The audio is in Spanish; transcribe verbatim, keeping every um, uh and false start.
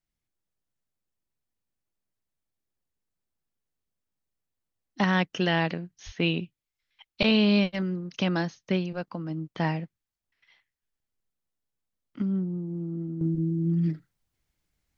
Ah, claro, sí. Em, ¿qué más te iba a comentar? Mm,